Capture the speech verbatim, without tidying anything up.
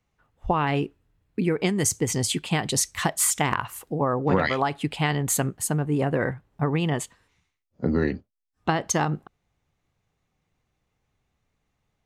why you're in this business. You can't just cut staff or whatever, right. like you can in some, some of the other arenas. Agreed. But um,